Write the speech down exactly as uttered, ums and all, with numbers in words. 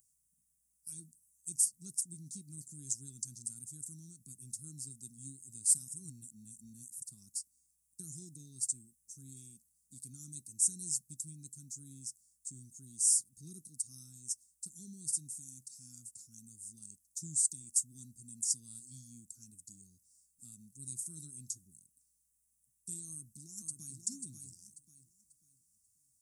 I it's let's we can keep North Korea's real intentions out of here for a moment, but in terms of the the South Korean net, net talks, their whole goal is to create economic incentives between the countries, to increase political ties, to almost, in fact, have kind of like two states, one peninsula, E U kind of deal, um, where they further integrate. They are blocked, by, blocked doing by doing that